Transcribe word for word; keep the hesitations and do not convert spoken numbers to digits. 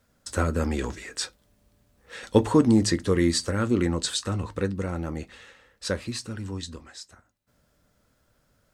stádami oviec. Obchodníci, ktorí strávili noc v stanoch pred bránami, sa chystali vojsť do mesta.